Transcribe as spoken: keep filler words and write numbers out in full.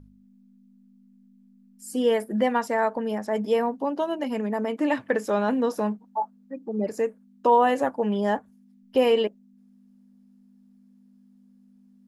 Sí, es demasiada comida. O sea, llega un punto donde genuinamente las personas no son capaces de comerse toda esa comida que le...